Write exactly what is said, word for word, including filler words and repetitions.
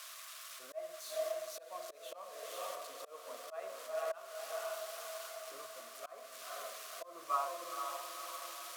length second section is zero point five, zero point five, all over